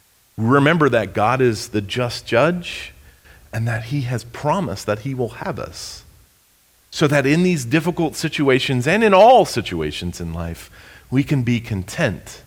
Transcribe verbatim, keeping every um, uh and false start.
Remember that God is the just judge and that he has promised that he will have us. So that in these difficult situations and in all situations in life, we can be content